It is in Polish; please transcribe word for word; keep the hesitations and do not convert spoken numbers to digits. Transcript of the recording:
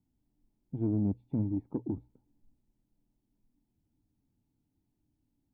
żeby mieć cię blisko ust.